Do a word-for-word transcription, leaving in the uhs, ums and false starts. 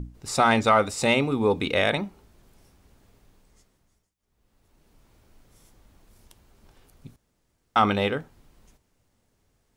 The signs are the same. We will be adding. Denominator.